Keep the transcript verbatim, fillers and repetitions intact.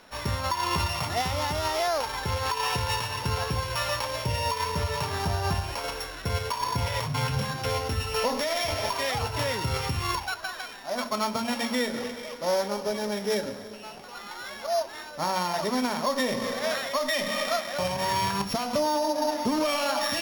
Ayo, ayo, ayo, ayo. Oke, oke, oke. Ayo penontonnya minggir, penontonnya minggir. Ah, gimana? Oke, oke. Satu, dua.